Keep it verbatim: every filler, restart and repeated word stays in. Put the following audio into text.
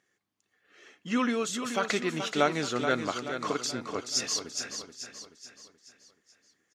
Julius, Julius fackelte nicht lange, sondern machte einen kurzen Prozess mit sich.